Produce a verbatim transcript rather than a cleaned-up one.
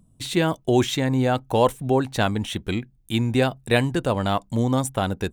Asia Oceania korfball ചാമ്പ്യൻഷിപ്പിൽ India രണ്ട് തവണ മൂന്നാം സ്ഥാനത്തെത്തി.